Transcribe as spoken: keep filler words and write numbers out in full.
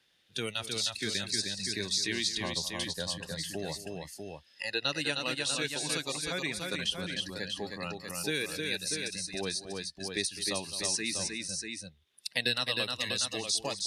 do enough to secure the Understanding Girls Series title for twenty twenty-four. And another young lady surfer also got a podium finish with Coach Corcoran third in the Under sixteen boys, his best result of the season. And another local sports